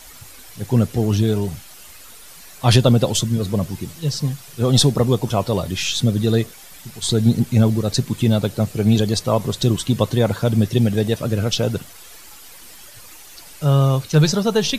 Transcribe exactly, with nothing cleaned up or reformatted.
jako nepoložil a že tam je ta osobní vazba na Putina. Jasně. Že oni jsou opravdu jako přátelé. Když jsme viděli tu poslední inauguraci Putina, tak tam v první řadě stál prostě ruský patriarcha Dmitrij Medveděv a Gerhard Schröder. Uh, chtěl bych se dostat ještě